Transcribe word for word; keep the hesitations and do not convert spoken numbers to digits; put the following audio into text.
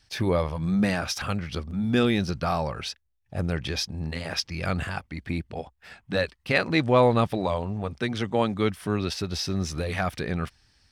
who have amassed hundreds of millions of dollars, and they're just nasty, unhappy people that can't leave well enough alone. When things are going good for the citizens, they have to interfere.